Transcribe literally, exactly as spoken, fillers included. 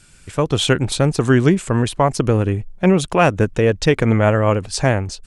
He felt a certain sense of relief from responsibility, and was glad that they had taken the matter out of his hands.